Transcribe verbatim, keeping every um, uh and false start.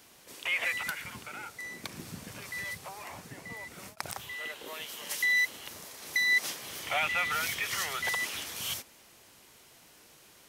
Pass up, run, get through it.